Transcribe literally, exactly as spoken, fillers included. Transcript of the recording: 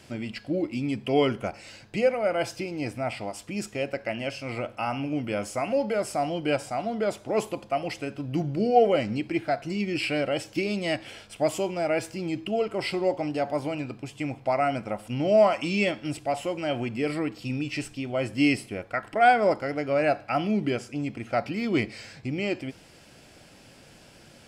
новичку и не только. Первое растение из нашего списка это, конечно же, Анубиас. Анубиас, Анубиас, Анубиас, просто потому что это дубовое, неприхотливейшее растение, способное расти не только в широком диапазоне допустимых параметров, но и способное выдерживать химические воздействия. Как правило, когда говорят Анубиас и неприхотливый, имеют в виду